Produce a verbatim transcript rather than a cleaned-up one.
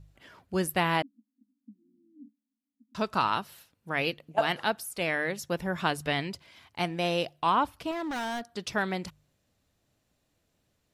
was that hook off, right? Yep. Went upstairs with her husband, and they off camera determined